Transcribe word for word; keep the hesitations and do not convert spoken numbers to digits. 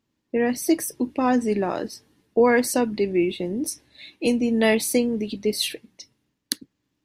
There are six upazilas or subdivisions in the Narsingdi district.